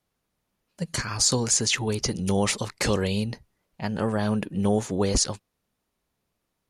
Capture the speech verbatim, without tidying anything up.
The castle is situated north of Culrain and around north-west of